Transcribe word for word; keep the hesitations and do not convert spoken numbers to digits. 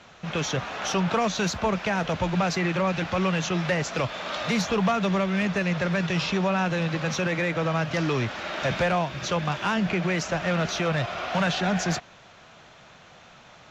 Su un cross sporcato Pogba si è ritrovato il pallone sul destro, disturbato probabilmente l'intervento in scivolata di un difensore greco davanti a lui, eh, però insomma anche questa è un'azione, una chance